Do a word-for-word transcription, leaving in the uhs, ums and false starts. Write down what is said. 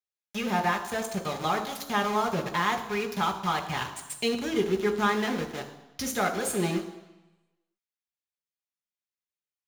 You have access to the largest catalog of ad-free top podcasts included with your Prime membership. To start listening,